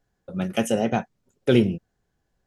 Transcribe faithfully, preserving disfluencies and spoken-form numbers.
มันก็จะได้แบบกลิ่น